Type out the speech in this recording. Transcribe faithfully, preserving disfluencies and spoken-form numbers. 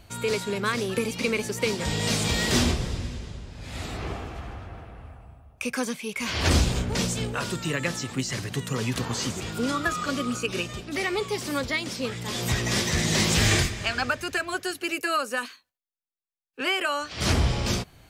Stelle sulle mani per esprimere sostegno. Che cosa fica? A tutti i ragazzi qui serve tutto l'aiuto possibile. Non nascondermi i segreti. Veramente sono già incinta. È una battuta molto spiritosa. Vero?